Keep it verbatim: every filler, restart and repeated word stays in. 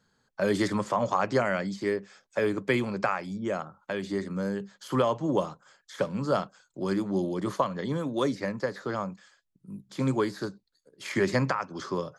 还有一些什么防滑垫儿啊，一些还有一个备用的大衣啊，还有一些什么塑料布啊、绳子啊，我就我我就放着，因为我以前在车上嗯经历过一次雪天大堵车，